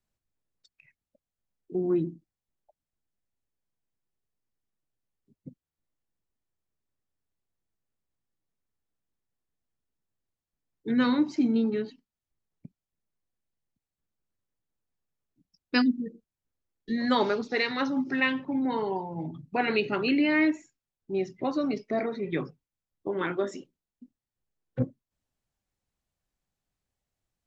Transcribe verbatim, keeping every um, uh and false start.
Uy. No, sin niños. Me gust- No, me gustaría más un plan como, bueno, mi familia es mi esposo, mis perros y yo, como algo así.